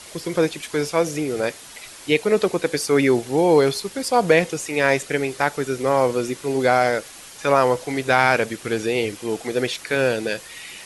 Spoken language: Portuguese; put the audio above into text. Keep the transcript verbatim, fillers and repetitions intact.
costumo fazer esse tipo de coisa sozinho, né? E aí quando eu tô com outra pessoa e eu vou, eu super sou aberto, assim, a experimentar coisas novas, ir pra um lugar, sei lá, uma comida árabe, por exemplo, ou comida mexicana.